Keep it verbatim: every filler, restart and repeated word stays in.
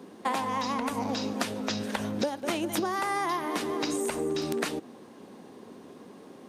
But think twice.